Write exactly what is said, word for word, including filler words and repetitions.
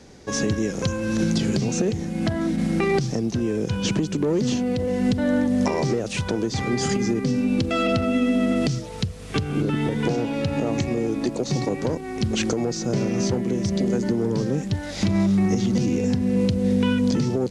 Ça lui dit, euh, tu veux danser? Elle me dit, euh, sprichst du Deutsch? Oh merde, je suis tombé sur une frisée. Bon, alors je me déconcentre pas, je commence à assembler ce qui me reste de mon relais et j'ai dit, euh,